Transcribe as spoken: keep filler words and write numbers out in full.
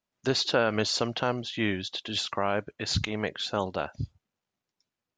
This term is sometimes used to describe ischemic cell death.